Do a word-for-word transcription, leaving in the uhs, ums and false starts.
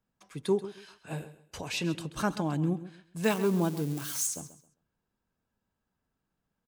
plutôt euh, pour chez notre printemps à nous, vers le mois de mars.